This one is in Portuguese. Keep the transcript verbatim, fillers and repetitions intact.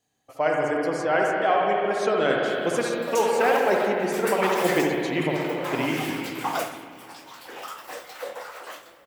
faz nas redes sociais é algo impressionante. Vocês trouxeram uma equipe extremamente competitiva, triste.